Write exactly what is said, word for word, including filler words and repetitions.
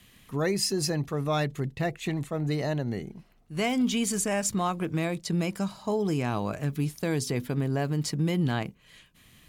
graces and provide protection from the enemy. Then Jesus asked Margaret Mary to make a holy hour every Thursday from eleven to midnight.